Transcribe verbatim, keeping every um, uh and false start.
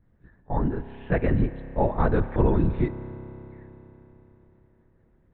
on the second hit or other following hit.